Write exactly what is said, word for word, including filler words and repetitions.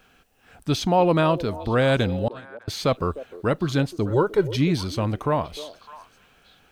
The small amount of bread and wine at the supper represents the work of Jesus on the cross.